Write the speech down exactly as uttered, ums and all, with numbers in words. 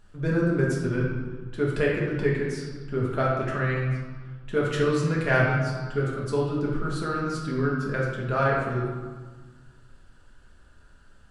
been in the midst of it, to have taken the tickets, to have cut the trains, to have chosen the cabins, to have consulted the purser and the stewards as to die for the